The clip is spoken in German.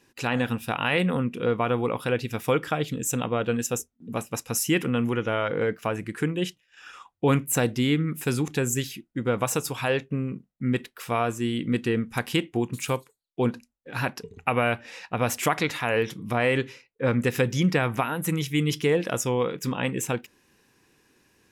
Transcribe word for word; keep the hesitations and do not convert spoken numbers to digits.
kleineren Verein und äh, war da wohl auch relativ erfolgreich und ist dann aber, dann ist was, was, was passiert und dann wurde da äh, quasi gekündigt. Und seitdem versucht er sich über Wasser zu halten mit quasi, mit dem Paketbotenjob und hat aber, aber struggelt halt, weil ähm, der verdient da wahnsinnig wenig Geld. Also zum einen ist halt